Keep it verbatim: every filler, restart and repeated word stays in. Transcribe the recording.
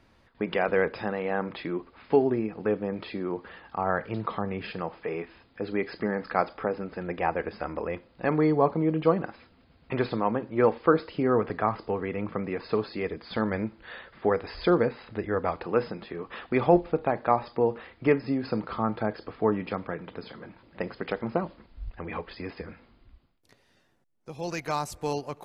We gather at ten a.m. to fully live into our incarnational faith as we experience God's presence in the gathered assembly, and we welcome you to join us. In just a moment, you'll first hear with the gospel reading from the associated sermon for the service that you're about to listen to. We hope that that gospel gives you some context before you jump right into the sermon. Thanks for checking us out, and we hope to see you soon. The Holy Gospel according